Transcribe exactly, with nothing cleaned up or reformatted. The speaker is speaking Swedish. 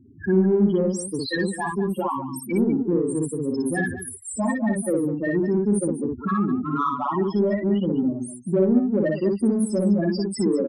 who gives the showstopper jobs in influences of the desserts. Start by serving thirty-two percent with common on our body care and candles. Then put a fifteen cent bunch of to it.